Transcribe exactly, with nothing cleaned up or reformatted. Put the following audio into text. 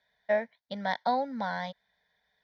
in my own mind